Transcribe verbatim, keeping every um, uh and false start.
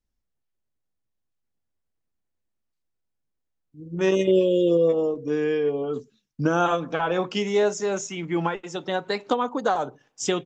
Meu Deus. Não, cara, eu queria ser assim, viu? Mas eu tenho até que tomar cuidado. Se eu